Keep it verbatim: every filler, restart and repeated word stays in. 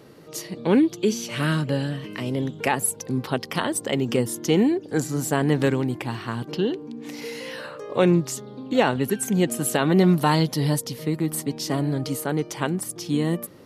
Und ich habe einen Gast im Podcast, eine Gästin, Susanne Veronika Hartl. Und ja, wir sitzen hier zusammen im Wald, du hörst die Vögel zwitschern und die Sonne tanzt hier.